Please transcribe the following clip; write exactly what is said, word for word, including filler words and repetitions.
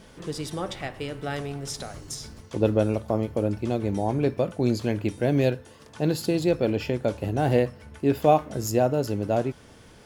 because he's much happier blaming the states. उधर बैनुल-अक़वामी क्वारंटीना के मामले पर क्वींसलैंड की प्रीमियर एनास्टेसिया पेलोसी का कहना है कि वफाक ज़्यादा जिम्मेदारी